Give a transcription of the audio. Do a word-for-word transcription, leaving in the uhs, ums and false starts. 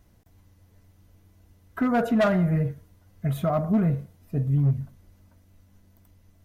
Que va-t-il arriver ? Elle sera brûlée, cette vigne.